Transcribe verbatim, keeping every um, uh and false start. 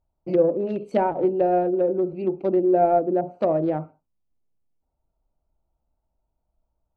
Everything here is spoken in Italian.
Inizia il- l- lo sviluppo del- della storia.